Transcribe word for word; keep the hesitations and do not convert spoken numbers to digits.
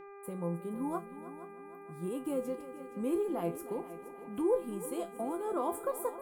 سے ممکن ہوا۔ یہ گیجٹ میری لائٹس کو دور ہی سے آن اور آف کر سکتا